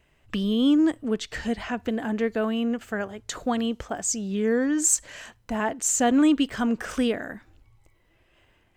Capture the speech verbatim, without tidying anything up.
being, which could have been undergoing for like twenty plus years, that suddenly become clear.